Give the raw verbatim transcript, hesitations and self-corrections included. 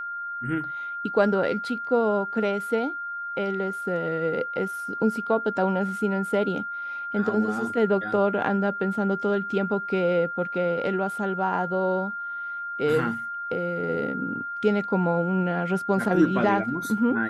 Ujú. Y cuando el chico crece, él es, eh, es un psicópata, un asesino en serie. Ah, Entonces wow, este ya. doctor anda pensando todo el tiempo que porque él lo ha salvado, es, Ajá. eh, tiene como una La culpa, responsabilidad. digamos. Ujú. Ah,